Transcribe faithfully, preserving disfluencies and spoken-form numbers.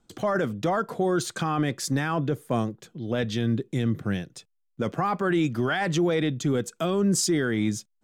part of Dark Horse Comics' now defunct Legend imprint. The property graduated to its own series